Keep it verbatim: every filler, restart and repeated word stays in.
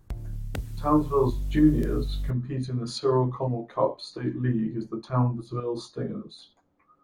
Townsville's juniors compete in the Cyril Connell Cup State League as the Townsville Stingers.